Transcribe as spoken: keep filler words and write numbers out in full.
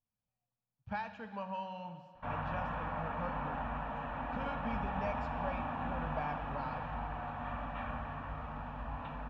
Patrick Mahomes and Justin Herbert could be the next great quarterback ride.